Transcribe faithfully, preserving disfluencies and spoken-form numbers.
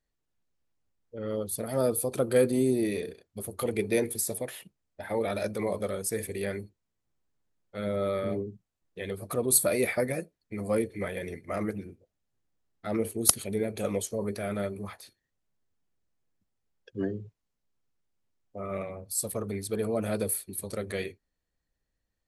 أه، بصراحة أنا الفترة الجاية دي بفكر جدا في السفر. بحاول على قد ما أقدر أسافر يعني. أه مم. يعني بفكر أدوس في أي حاجة لغاية ما يعني ما أعمل أعمل فلوس تخليني أبدأ المشروع بتاعنا لوحدي. تمام. أه السفر بالنسبة لي هو الهدف الفترة الجاية.